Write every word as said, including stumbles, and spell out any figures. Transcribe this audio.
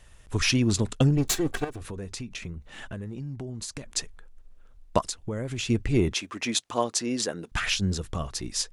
for she was not only too clever for their teaching and an inborn sceptic, but wherever she appeared she produced parties and the passions of parties.